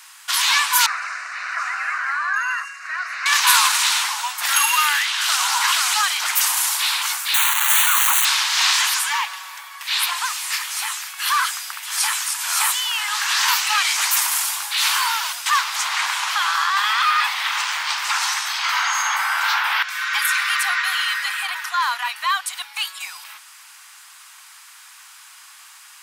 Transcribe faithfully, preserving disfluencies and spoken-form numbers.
I vow to defeat you!